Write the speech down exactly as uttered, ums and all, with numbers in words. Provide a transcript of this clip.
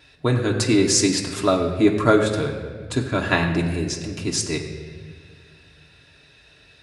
When her tears ceased to flow, he approached her, took her hand in his and kissed it.